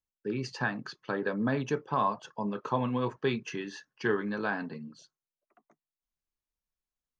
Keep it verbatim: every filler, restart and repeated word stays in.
These tanks played a major part on the Commonwealth beaches during the landings.